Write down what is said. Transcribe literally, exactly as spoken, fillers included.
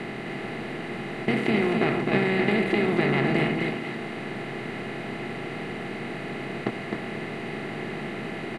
ได้ฟีลแบบเออได้ฟีลแบบนั้นเลย